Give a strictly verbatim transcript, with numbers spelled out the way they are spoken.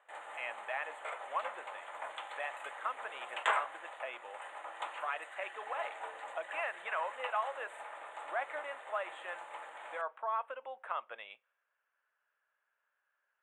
And that is one of the things that the company has come to the table to try to take away. Again, you know, amid all this record inflation, they're a profitable company.